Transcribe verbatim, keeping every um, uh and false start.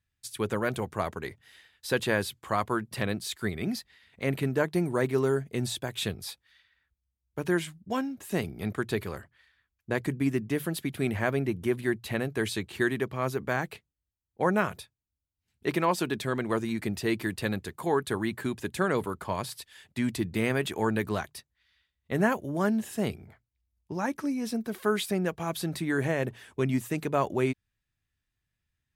with a rental property, such as proper tenant screenings and conducting regular inspections. But there's one thing in particular that could be the difference between having to give your tenant their security deposit back or not. It can also determine whether you can take your tenant to court to recoup the turnover costs due to damage or neglect. And that one thing likely isn't the first thing that pops into your head when you think about ways